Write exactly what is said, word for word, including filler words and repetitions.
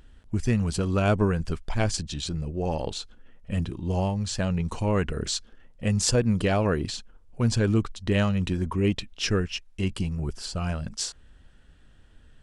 Within was a labyrinth of passages in the walls, and long-sounding corridors, and sudden galleries, whence I looked down into the great church aching with silence.